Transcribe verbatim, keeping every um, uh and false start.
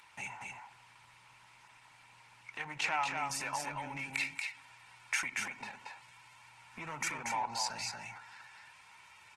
Every child needs their own unique treatment. You don't treat them all the same.